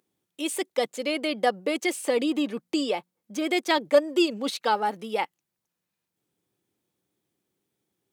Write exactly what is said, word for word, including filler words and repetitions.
इस कचरे दे डब्बे च सड़ी दी रुट्टी ऐ जेह्‌दे चा गंदी मुश्क आवा 'रदी ऐ।